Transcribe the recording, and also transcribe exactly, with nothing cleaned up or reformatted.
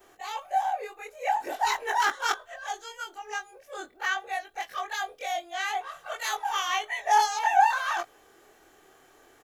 ดำน้ำอยู่ไปเที่ยวกันนะแล้วก็แบบกำลังฝึกดำกันแต่เขาดำเก่งไงเขาดำหายไปเลย